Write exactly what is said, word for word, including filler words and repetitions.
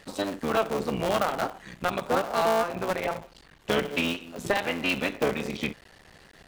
CUDA course more ആണ് നമുക്ക് എന്താ പറയാ thirty seventy with thirty sixty